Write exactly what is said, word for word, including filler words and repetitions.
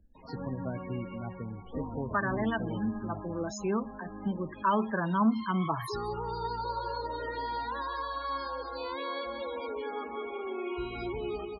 Paral·lelament, la població ha tingut altre nom en basc.